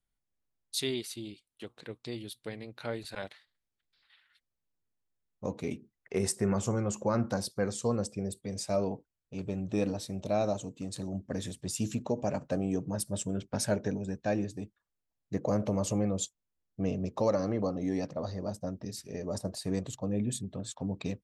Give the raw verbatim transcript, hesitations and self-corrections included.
Sí, sí, yo creo que ellos pueden encabezar. Ok, este, más o menos cuántas personas tienes pensado eh, vender las entradas o tienes algún precio específico para también yo más, más o menos pasarte los detalles de, de cuánto más o menos me, me cobran a mí. Bueno, yo ya trabajé bastantes, eh, bastantes eventos con ellos, entonces como que